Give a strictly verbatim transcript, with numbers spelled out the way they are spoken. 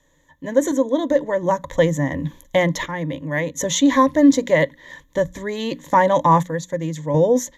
Now, this is a little bit where luck plays in and timing, right? So she happened to get the three final offers for these roles